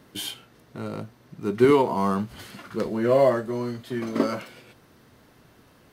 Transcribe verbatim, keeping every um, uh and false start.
uh, the dual arm, but we are going to uh,